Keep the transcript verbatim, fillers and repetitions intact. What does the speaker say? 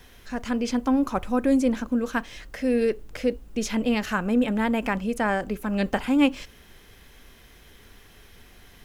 ค่ะทันดิฉันต้องขอโทษด้วยจริงๆนะคะคุณลูกค้าคือคือดิฉันเองอะค่ะไม่มีอำนาจในการที่จะรีฟันเงินแต่ถ้าไง